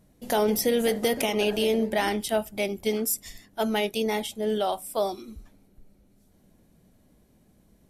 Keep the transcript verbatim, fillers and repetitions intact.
He counselled with the Canadian branch of Dentons, a multinational law firm.